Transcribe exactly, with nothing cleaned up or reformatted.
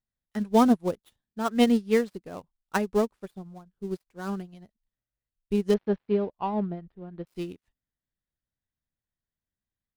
and one of which, not many years ago, I broke for someone who was drowning in it. Be this a seal all men to undeceive.